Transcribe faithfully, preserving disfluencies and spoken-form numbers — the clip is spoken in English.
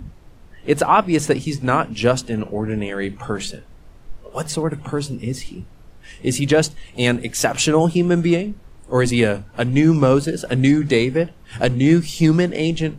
It's obvious that he's not just an ordinary person. What sort of person is he? Is he just an exceptional human being? Or is he a, a new Moses, a new David, a new human agent